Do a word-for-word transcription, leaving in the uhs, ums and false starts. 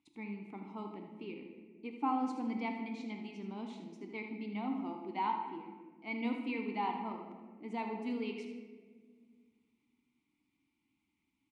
springing from hope and fear. It follows from the definition of these emotions that there can be no hope without fear, and no fear without hope, as I will duly explain.